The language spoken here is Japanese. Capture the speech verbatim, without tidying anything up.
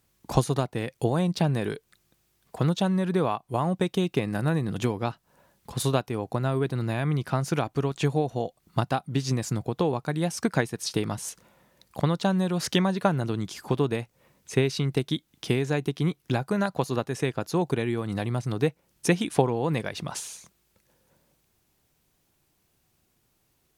子育て応援チャンネル。このチャンネルではワンオペ経験ななねんのジョーが子育てを行う上での悩みに関するアプローチ方法、またビジネスのことを分かりやすく解説しています。このチャンネルを隙間時間などに聞くことで精神的、経済的に楽な子育て生活を送れるようになりますので、ぜひフォローをお願いします。